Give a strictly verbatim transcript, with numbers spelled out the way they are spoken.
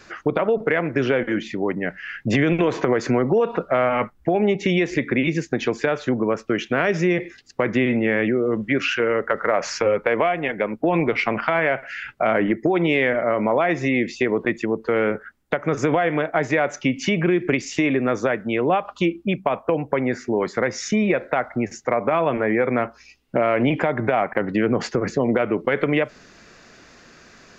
У того прям дежавю сегодня. девяносто восьмой год. Помните, если кризис начался с Юго-Восточной Азии, с падения бирж как раз Тайваня, Гонконга, Шанхая, Японии, Малайзии, все вот эти вот так называемые азиатские тигры присели на задние лапки, и потом понеслось. Россия так не страдала, наверное, никогда, как в девяносто восьмом году. Поэтому я